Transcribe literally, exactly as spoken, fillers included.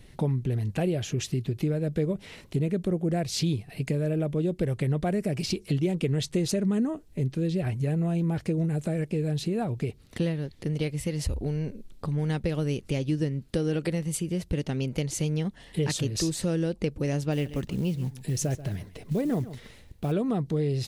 complementaria, sustitutiva de apego, tiene que procurar, sí, hay que dar el apoyo, pero que no parezca que sí, el día en que no esté ese hermano, entonces ya, ya no hay más que un ataque de ansiedad, ¿o qué? Claro, tendría que ser eso, un como un apego de te ayudo en todo lo que necesites, pero también te enseño eso a que es. Tú solo te puedas valer por ti mismo. Exactamente. Bueno, Paloma, pues